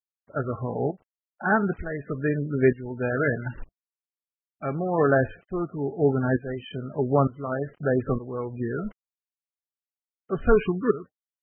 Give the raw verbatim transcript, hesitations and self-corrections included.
as a whole and the place of the individual therein. A more or less total organization of one's life based on the worldview. A social group